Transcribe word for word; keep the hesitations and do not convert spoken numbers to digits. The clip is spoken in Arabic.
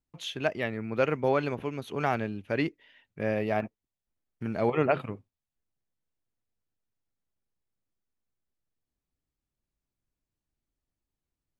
ماتش، لا يعني المدرب هو اللي المفروض مسؤول عن الفريق، آه، يعني من اوله لاخره.